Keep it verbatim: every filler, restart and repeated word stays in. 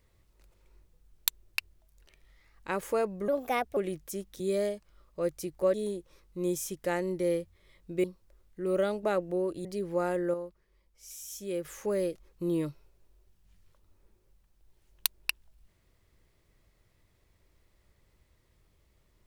Afua blongka politik ye otikoki nisikande be Laurent Gbagbo d'Ivoire lo sie fue nio.